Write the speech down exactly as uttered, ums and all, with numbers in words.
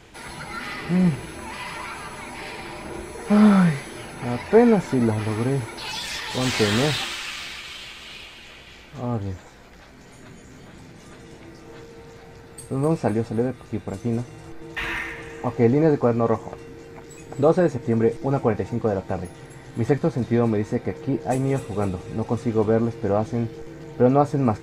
Ay, apenas si la logré contener. A ver. ¿Dónde salió? Salió de aquí, por aquí, ¿no? Ok, líneas de cuaderno rojo. doce de septiembre, una cuarenta y cinco de la tarde. Mi sexto sentido me dice que aquí hay niños jugando. No consigo verles, pero hacen, pero no hacen más